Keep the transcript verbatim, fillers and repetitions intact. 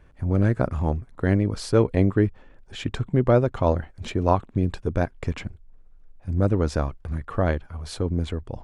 And when I got home, Granny was so angry that she took me by the collar and she locked me into the back kitchen. And Mother was out, and I cried. I was so miserable.